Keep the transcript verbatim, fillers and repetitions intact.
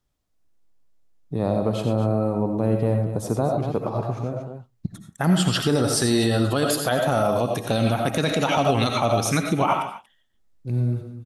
يا باشا، والله جامد، بس ده مش هتبقى حر شوية؟ يا عم مش مشكلة، بس الفايبس بتاعتها غطي الكلام ده. احنا كده كده حر وهناك حر، بس هناك في بحر. امم